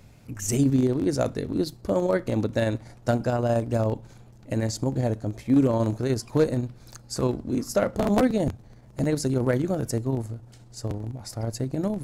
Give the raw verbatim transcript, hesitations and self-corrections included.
Xavier, we was out there. We was putting work in, but then Dunk got lagged out, and then Smoker had a computer on him because they was quitting. So we started putting work in, and they was like, "Yo, Red, you gonna take over." So I started taking over.